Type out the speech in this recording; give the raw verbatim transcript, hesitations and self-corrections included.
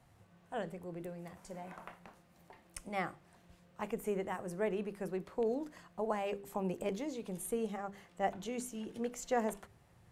I don't think we'll be doing that today. Now, I could see that that was ready because we pulled away from the edges. You can see how that juicy mixture has